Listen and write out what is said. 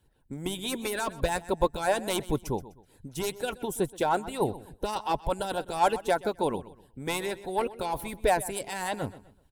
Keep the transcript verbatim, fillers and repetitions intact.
मिगी मेरा बैंक बकाया नेईं पुच्छो। जेकर तुस चांह्‌दे ओ तां अपना रिकार्ड चैक्क करो। मेरे कोल काफी पैसे हैन।